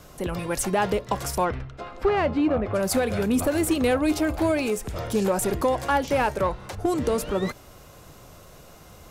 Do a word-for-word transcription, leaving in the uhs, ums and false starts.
de la Universidad de Oxford. Fue allí donde conoció al guionista de cine Richard Curtis, quien lo acercó al teatro. Juntos produjeron